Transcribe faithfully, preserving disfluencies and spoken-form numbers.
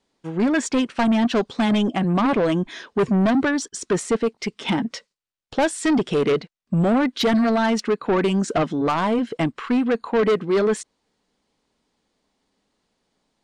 real estate financial planning and modeling with numbers specific to Kent, plus syndicated, more generalized recordings of live and pre-recorded real estate